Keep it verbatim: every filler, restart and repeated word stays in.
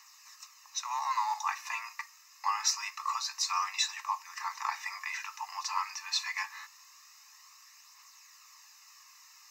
So all in all, I think, honestly, because it's only such a popular character, I think they should have put more time into this figure.